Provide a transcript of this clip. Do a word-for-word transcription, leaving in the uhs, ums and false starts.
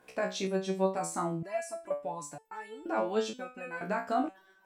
expectativa de votação dessa proposta ainda hoje pelo plenário da Câmara,